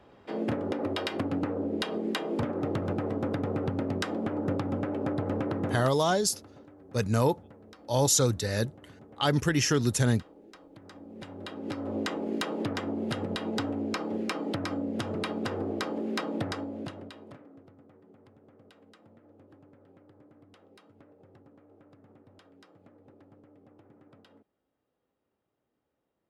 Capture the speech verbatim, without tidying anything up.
Paralyzed? But nope, also dead. I'm pretty sure Lieutenant...